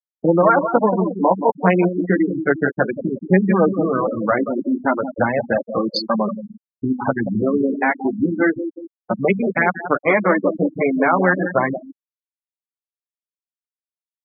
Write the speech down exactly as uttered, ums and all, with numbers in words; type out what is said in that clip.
Well, in the last couple of weeks, multiple planning, security researchers have accused Pinduoduo and rising e-commerce giant that boasts almost two hundred million active users of making apps for Android that contain malware designed